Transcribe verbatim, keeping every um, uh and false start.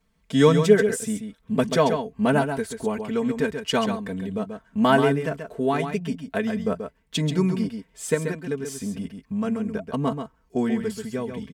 ꯀꯤꯑꯣꯟꯓꯔ ꯑꯁꯤ ꯃꯆꯥꯎ ꯃꯔꯥꯛꯇ square kilometre ꯆꯥꯝꯃ ꯀꯜꯂꯤꯕ ꯃꯥꯂꯦꯝꯗ ꯈ꯭ꯋꯥꯏꯗꯒꯤ ꯑꯔꯤꯕ ꯆꯤꯡꯗꯨꯝꯒꯤ ꯁꯦꯝꯒꯠꯂꯕꯁꯤꯡꯒꯤ ꯃꯅꯨꯡꯗ ꯑꯃ ꯑꯣꯏꯔꯤꯕꯁꯨ ꯌꯥꯎꯔꯤ꯫